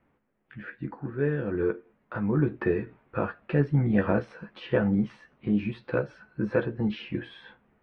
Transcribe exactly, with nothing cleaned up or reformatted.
Il fut découvert le à Molotais par Kazimieras Černis et Justas Zaladavičius.